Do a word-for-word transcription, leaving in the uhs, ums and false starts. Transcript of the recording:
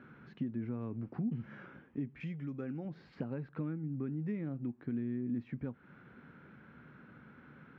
ce qui est déjà beaucoup. Et puis globalement, ça reste quand même une bonne idée, hein. Donc les, les super